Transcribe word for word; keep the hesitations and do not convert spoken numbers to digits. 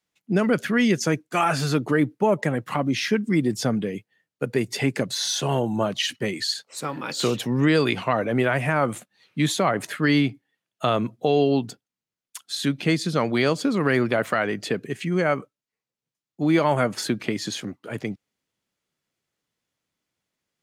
Number three, it's like, God, this is a great book and I probably should read it someday, but they take up so much space. So much. So it's really hard. I mean, I have, you saw, I have three um, old suitcases on wheels. Here's a Regular Guy Friday tip. If you have, we all have suitcases from, I think,